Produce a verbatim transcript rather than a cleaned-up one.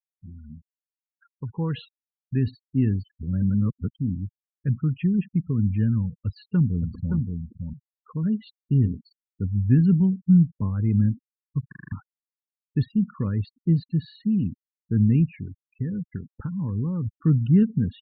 Of course, this is the key, and for Jewish people in general, a stumbling point. Christ is the visible embodiment of God. To see Christ is to see the nature, character, power, love, forgiveness,